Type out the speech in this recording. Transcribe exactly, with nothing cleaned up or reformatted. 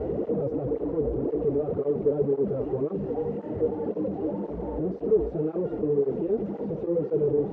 Такие два коробки радиомикрофона. Инструкция на русском языке.